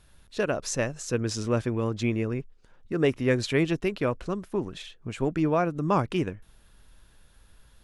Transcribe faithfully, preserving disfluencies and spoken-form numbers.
"Shut up, Seth," said Missus Leffingwell genially. "You'll make the young stranger think you're plumb foolish, which won't be wide of the mark, either."